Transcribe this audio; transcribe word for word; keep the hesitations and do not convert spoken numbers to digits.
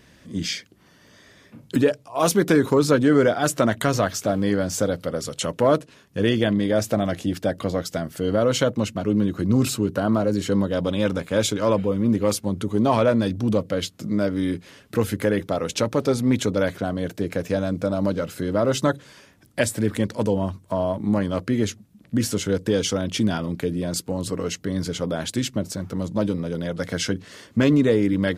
is. Ugye azt még tegyük hozzá, hogy jövőre Astana Kazaksztán néven szerepel ez a csapat. Régen még Astanának hívták Kazaksztán fővárosát, most már úgy mondjuk, hogy Nur-Szultán, már ez is önmagában érdekes, hogy alapból mindig azt mondtuk, hogy na, ha lenne egy Budapest nevű profi kerékpáros csapat, az micsoda reklámértéket jelentene a magyar fővárosnak. Ezt egyébként adom a, a mai napig, és biztos, hogy a té el során csinálunk egy ilyen szponzoros pénzes adást is, mert szerintem az nagyon-nagyon érdekes, hogy mennyire éri meg